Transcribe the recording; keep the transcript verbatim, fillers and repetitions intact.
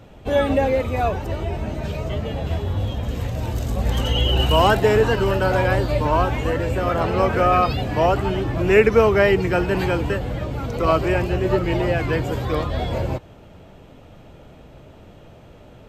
India gate के आओ। बहुत देर से ढूंढ रहा था गाइस, बहुत देर से, और हम लोग बहुत लेट भी हो गए निकलते निकलते। तो अभी अंजलि जी मिली है, देख सकते हो।